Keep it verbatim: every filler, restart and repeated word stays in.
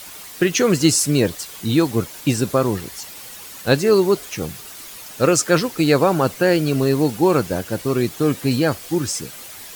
Причем здесь смерть, йогурт и запорожец? А дело вот в чем. Расскажу-ка я вам о тайне моего города, о которой только я в курсе,